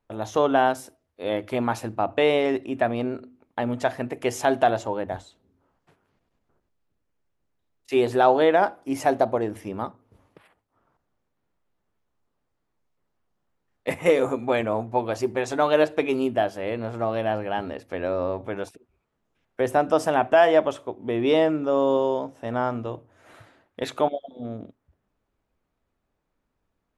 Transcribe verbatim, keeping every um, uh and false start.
las olas, eh, quemas el papel y también hay mucha gente que salta a las hogueras. Sí, es la hoguera y salta por encima. Eh, Bueno, un poco así, pero son hogueras pequeñitas, ¿eh? No son hogueras grandes, pero, pero, sí. Pero están todos en la playa, pues co- bebiendo, cenando. Es como...